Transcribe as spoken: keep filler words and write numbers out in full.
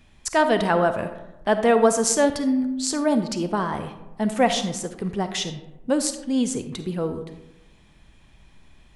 Discovered, however, that there was a certain serenity of eye and freshness of complexion most pleasing to behold.